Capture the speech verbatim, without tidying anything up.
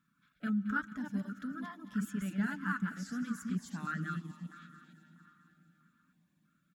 È un portafortuna che si regala a persone speciali.